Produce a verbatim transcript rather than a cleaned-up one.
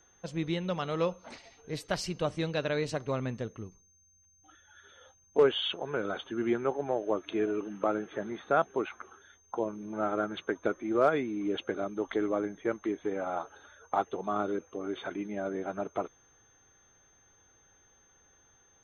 ¿Estás viviendo, Manolo, esta situación que atraviesa actualmente el club? Pues, hombre, la estoy viviendo como cualquier valencianista, pues con una gran expectativa y esperando que el Valencia empiece a, a tomar por esa línea de ganar partidos.